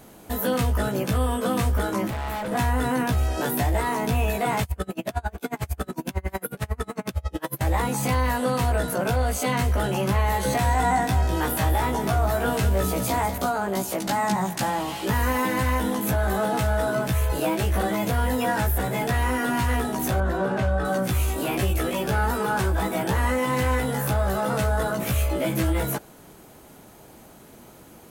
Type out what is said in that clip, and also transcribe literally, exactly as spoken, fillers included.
روشن کنی هر شب، مثلا بارون بشه چتبا نشه به من تو یعنی کار دنیا صد من تو یعنی دوری با ما بد من خب بدون تو